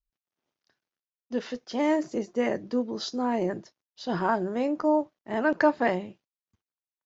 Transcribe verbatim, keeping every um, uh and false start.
De fertsjinst is dêr dûbelsnijend: se ha in winkel en in kafee.